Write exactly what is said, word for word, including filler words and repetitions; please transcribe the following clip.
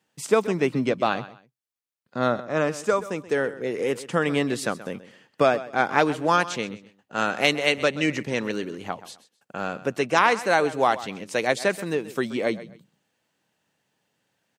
I still think they can get by. Uh, and I still think they're it's turning into something. But uh, I was watching, uh, and, and but New Japan really, really helps. Uh, but the guys that I was watching, it's like I've said from the for uh,